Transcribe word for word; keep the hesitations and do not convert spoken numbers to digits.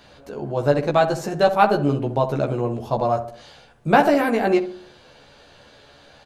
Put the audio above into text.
وذلك بعد استهداف عدد من ضباط الأمن والمخابرات. ماذا يعني أن